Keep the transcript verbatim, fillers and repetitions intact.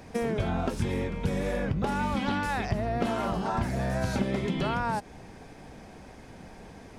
Rousey beer, mile high air, mile high air. Say goodbye.